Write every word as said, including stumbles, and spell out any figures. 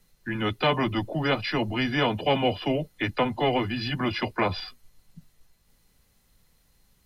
Une table de couverture brisée en trois morceaux est encore visible sur place.